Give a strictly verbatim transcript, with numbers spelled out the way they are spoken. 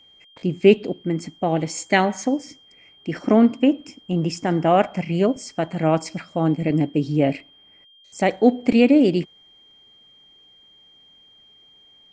die wet op munisipale stelsels, die grondwet en die standaardreëls wat raadsvergaderinge beheer. Sy optrede het die